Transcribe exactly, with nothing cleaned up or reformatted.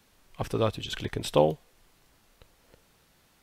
After that, you just click install.